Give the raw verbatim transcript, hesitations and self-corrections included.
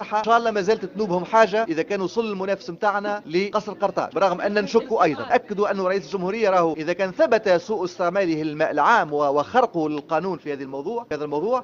إن شاء الله ما زالت تنوبهم حاجة إذا كان وصل المنافس متاعنا لقصر قرطاج، برغم أن نشكوا أيضا. أكدوا أن رئيس الجمهورية راهو إذا كان ثبت سوء استعماله الماء العام وخرقه للقانون في هذا الموضوع في هذا الموضوع